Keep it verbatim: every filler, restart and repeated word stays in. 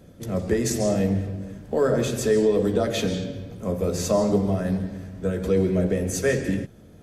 a bass-line, or I should say, well, a reduction of a song of mine that I play with my band Sveti.